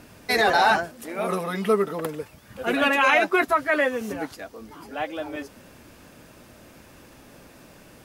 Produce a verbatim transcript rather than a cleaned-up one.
ఇంట్లో పెట్టుకోండి ఆయన కూడా తొక్కలేదండి బ్లాక్